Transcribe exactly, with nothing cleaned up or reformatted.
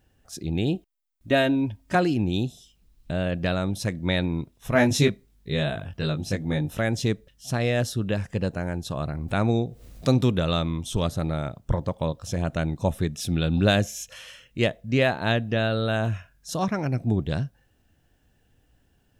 ini. Dan kali ini uh, dalam segmen friendship, ya dalam segmen friendship saya sudah kedatangan seorang tamu, tentu dalam suasana protokol kesehatan covid sembilan belas. Ya, dia adalah seorang anak muda